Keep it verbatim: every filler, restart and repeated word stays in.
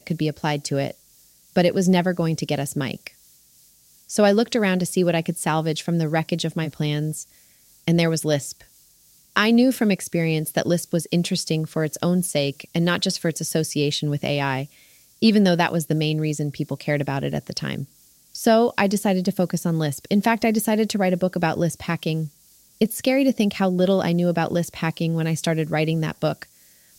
could be applied to it, but it was never going to get us Mike. So I looked around to see what I could salvage from the wreckage of my plans, and there was Lisp. I knew from experience that Lisp was interesting for its own sake and not just for its association with A I, even though that was the main reason people cared about it at the time. So I decided to focus on Lisp. In fact, I decided to write a book about Lisp hacking. It's scary to think how little I knew about Lisp hacking when I started writing that book,